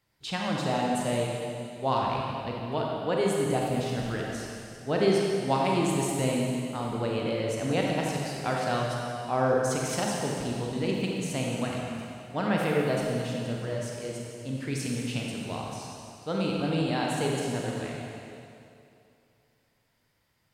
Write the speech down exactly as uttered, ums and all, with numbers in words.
challenge that and say, why? Like, what what is the definition of risk? What is, why is this thing um, the way it is? And we have to ask ourselves, are successful people, do they think the same way? One of my favorite definitions of risk is increasing your chance of loss. So let me, let me uh, say this another way.